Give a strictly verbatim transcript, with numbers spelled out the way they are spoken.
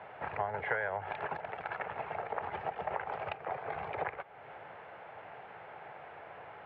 on the trail.